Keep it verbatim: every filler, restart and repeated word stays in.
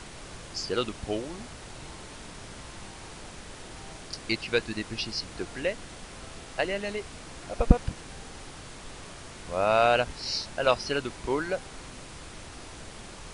Ciel de pôle. Et tu vas te dépêcher s'il te plaît. Allez, allez, allez. Hop, hop, hop. Voilà. Alors, ciel de pôle.